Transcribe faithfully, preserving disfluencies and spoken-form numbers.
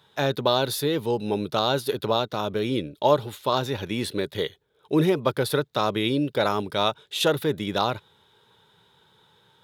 اعتبار سے وہ ممتاز اتباع تابعین اور حفاظ حدیث میں تھے، انہیں بکثرت تابعین کرام کا شرفِ دیدار